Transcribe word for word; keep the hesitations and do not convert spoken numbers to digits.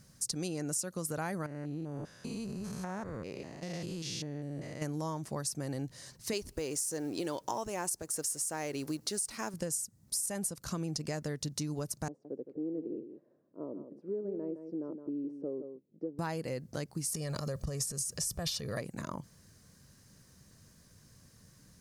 to me in the circles that I run and law enforcement and faith-based and, you know, all the aspects of society, we just have this sense of coming together to do what's best for the community. Um, it's really nice to not be so divided like we see in other places, especially right now.